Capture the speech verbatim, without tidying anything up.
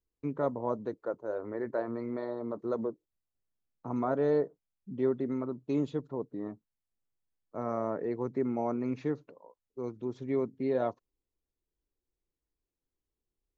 इनका बहुत दिक्कत है मेरी टाइमिंग में, मतलब हमारे ड्यूटी में मतलब तीन शिफ्ट होती हैं। अ, एक होती है मॉर्निंग शिफ्ट, तो दूसरी होती है